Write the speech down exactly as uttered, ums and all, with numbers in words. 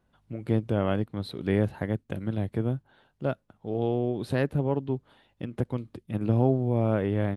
ممكن انت يبقى عليك مسؤوليات، حاجات تعملها كده. لا، وساعتها برضو انت كنت يعني اللي هو يعني